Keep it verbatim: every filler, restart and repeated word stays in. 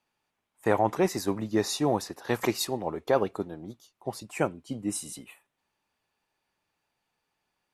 Faire entrer ces obligations et cette réflexion dans le cadre économique constitue un outil décisif.